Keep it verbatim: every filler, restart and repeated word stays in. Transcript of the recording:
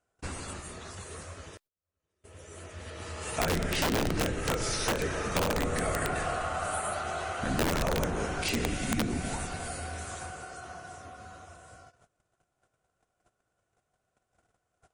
I killed that pathetic bodyguard, and now I will kill you.